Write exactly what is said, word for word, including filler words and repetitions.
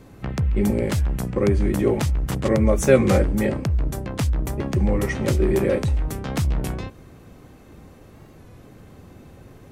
и мы произведем равноценный обмен, и ты можешь мне доверять.